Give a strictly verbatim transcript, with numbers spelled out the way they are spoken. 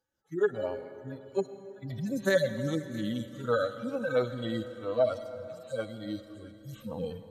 Twitter now, he didn't say I'm using the use Twitter. He doesn't know who's going to use Twitter less. He's going to use Twitter additionally.